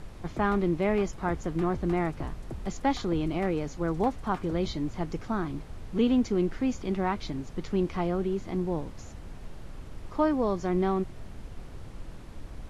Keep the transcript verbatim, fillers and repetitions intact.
are found in various parts of North America, especially in areas where wolf populations have declined, leading to increased interactions between coyotes and wolves. Coy wolves are known